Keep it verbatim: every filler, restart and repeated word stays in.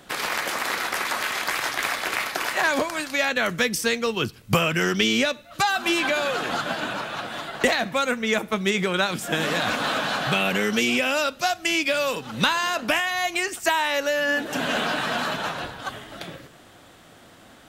Yeah, what was we had? Our big single was "Butter Me Up, Amigo." Yeah, "Butter Me Up, Amigo." That was it. Yeah. Butter me up, amigo. My bang is silent.